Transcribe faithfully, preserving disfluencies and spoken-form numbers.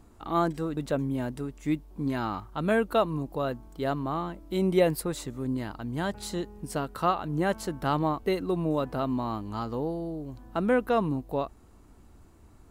Ado jamia do junya America mukwa diama Indian so shibunya amyachi zaka amyachi dama te lomuwa dama ngalo America mukwa